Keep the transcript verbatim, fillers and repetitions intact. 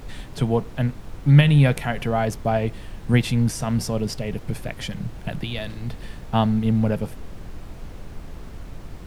toward, and many are characterized by reaching some sort of state of perfection at the end, um, in whatever